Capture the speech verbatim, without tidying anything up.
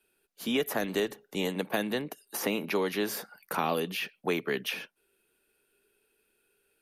He attended the independent Saint George's College, Weybridge.